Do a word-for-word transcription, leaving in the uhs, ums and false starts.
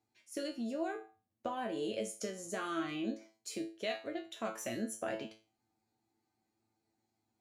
So if your body is designed to get rid of toxins by de-